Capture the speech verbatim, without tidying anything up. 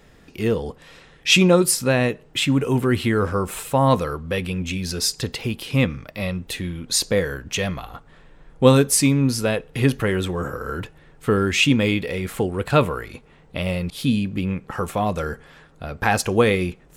ill. She notes that she would overhear her father begging Jesus to take him and to spare Gemma. Well, it seems that his prayers were heard, for she made a full recovery, and he, being her father, uh, passed away